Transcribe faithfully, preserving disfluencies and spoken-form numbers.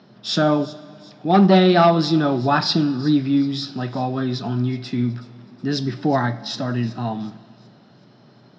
So one day I was, you know, watching reviews like always on YouTube. This is before I started um